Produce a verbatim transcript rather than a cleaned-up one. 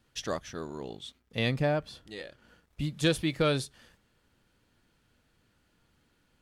structure rules. And caps? Yeah. Be, just because